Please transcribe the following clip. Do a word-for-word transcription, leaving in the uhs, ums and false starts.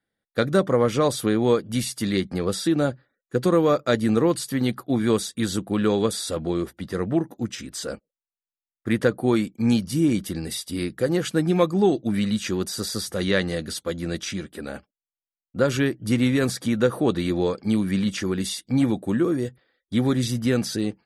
когда провожал своего десятилетнего сына, которого один родственник увез из Окулева с собою в Петербург учиться. При такой недеятельности, конечно, не могло увеличиваться состояние господина Чиркина. Даже деревенские доходы его не увеличивались ни в Окулеве, его резиденции,